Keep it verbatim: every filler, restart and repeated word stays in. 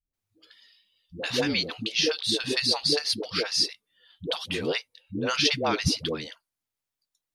La famille Don Quichotte se fait sans cesse pourchasser, torturer, lyncher par les citoyens.